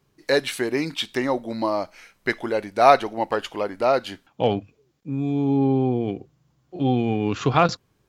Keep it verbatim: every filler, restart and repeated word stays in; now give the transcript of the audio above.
é diferente? Tem alguma peculiaridade, alguma particularidade? Ó, oh, o, o churrasco